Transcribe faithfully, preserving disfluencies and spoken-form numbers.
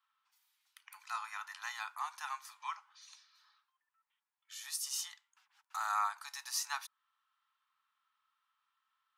Donc là, regardez, là il y a un terrain de football. Juste ici, à côté de Synapse.